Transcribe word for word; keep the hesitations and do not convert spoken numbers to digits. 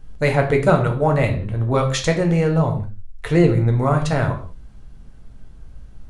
They had begun at one end and worked steadily along, clearing them right out.